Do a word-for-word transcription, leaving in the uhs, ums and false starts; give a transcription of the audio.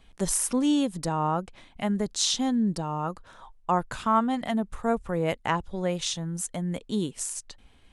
The sleeve dog and the chin dog are common and appropriate appellations in the East.